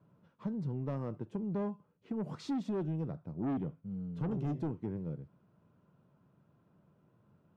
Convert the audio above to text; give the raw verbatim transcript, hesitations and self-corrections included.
한 정당한테 좀 더 힘을 확실히 실어주는 게 낫다. 오히려 음, 저는 오히려. 개인적으로 그렇게 생각을 해요.